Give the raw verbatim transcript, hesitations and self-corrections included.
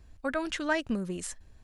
Or don't you like movies?